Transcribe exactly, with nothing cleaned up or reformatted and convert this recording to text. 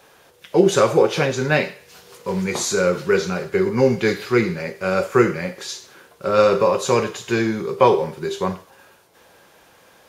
Also, I thought I'd change the neck on this uh, resonator build. Normally do three neck, uh, through necks, uh, but I decided to do a bolt on for this one.